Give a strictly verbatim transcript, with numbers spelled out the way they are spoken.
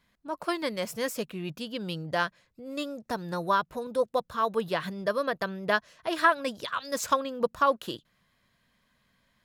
ꯃꯈꯣꯏꯅ ꯅꯦꯁꯅꯦꯜ ꯁꯦꯀ꯭ꯌꯨꯔꯤꯇꯤꯒꯤ ꯃꯤꯡꯗ ꯅꯤꯡꯇꯝꯅ ꯋꯥ ꯐꯣꯡꯗꯣꯛꯄ ꯐꯥꯎꯕ ꯌꯥꯍꯟꯗꯕ ꯃꯇꯝꯗ ꯑꯩꯍꯥꯛꯅ ꯌꯥꯝꯅ ꯁꯥꯎꯅꯤꯡꯕ ꯐꯥꯎꯈꯤ ꯫